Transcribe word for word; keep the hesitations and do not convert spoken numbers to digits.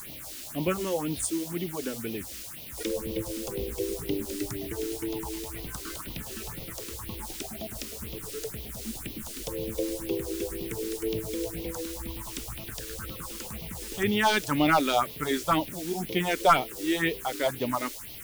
Ambarma wansu muri bodambele. Kenya jamana la President Uhuru Kenyatta ye aga jamana